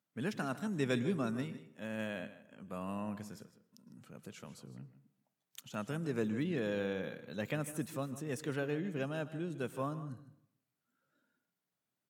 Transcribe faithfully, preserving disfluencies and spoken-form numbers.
Mais là, je suis en train d'évaluer, mon nez. Euh, bon, qu'est-ce que c'est ça? Il faudrait peut-être que je ferme ça, oui. Je suis en train d'évaluer euh, la quantité de fun. T'sais. Est-ce que j'aurais eu vraiment plus de fun